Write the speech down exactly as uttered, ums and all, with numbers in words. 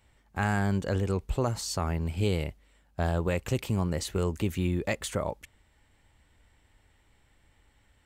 and a little plus sign here, uh, where clicking on this will give you extra options.